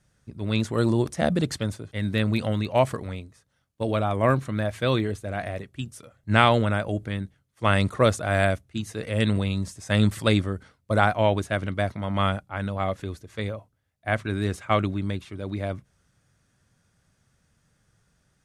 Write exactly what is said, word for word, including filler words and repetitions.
The wings were a little tad bit expensive, and then we only offered wings. But what I learned from that failure is that I added pizza. Now when I open Flying Crust, I have pizza and wings, the same flavor, but I always have in the back of my mind, I know how it feels to fail. After this, how do we make sure that we have